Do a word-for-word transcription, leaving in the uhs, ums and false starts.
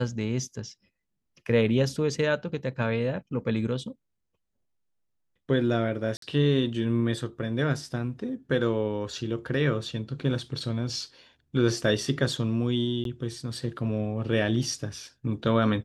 de estas. ¿Creerías tú ese dato que te acabé de dar, lo peligroso? Pues la verdad es que yo- me sorprende bastante, pero sí lo creo. Siento que las personas, las estadísticas son muy, pues no sé, como realistas. No te voy a mentir.